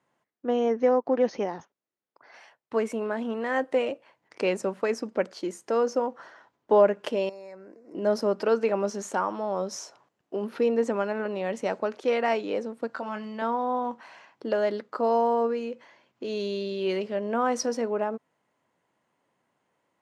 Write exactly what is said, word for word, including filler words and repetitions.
Me dio curiosidad. Pues imagínate que eso fue súper chistoso porque nosotros, digamos, estábamos un fin de semana en la universidad cualquiera y eso fue como, no, lo del COVID y dijeron, no, eso seguramente